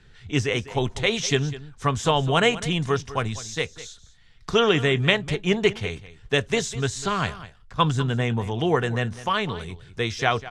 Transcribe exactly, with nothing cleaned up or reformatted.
is a quotation from Psalm one eighteen, verse twenty-six. Clearly, they meant to indicate that this Messiah comes in the name of the Lord, and then finally they shout,